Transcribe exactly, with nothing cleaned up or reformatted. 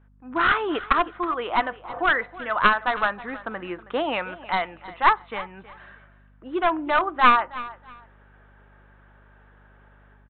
Right, absolutely. And of course, you know, as I run through some of these games and suggestions, you know, know that